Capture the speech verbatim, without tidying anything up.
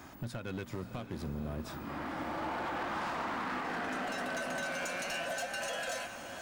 Let's had a litter of puppies in the night.